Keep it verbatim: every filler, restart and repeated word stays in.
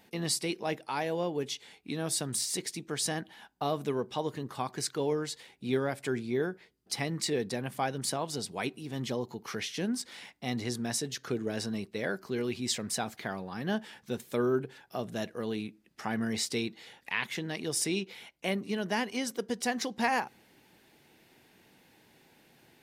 in a state like Iowa, which, you know, some sixty percent of the Republican caucus goers year after year tend to identify themselves as white evangelical Christians, and his message could resonate there. Clearly, he's from South Carolina, the third of that early primary state action that you'll see. And, you know, that is the potential path.